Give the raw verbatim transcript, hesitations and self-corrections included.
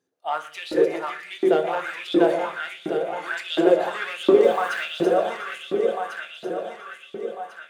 आजच्या शर्यतीत मी चांगला दिसत नाही, तर मला खाली वाजवून माझ्या